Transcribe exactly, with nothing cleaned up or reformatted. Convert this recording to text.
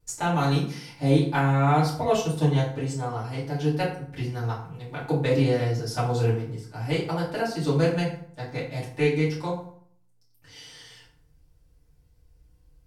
stávali, hej, a spoločnosť to nejak priznala, hej, takže tak priznala, ako berie samozrejme dneska, hej, ale teraz si zoberme také RTGčko,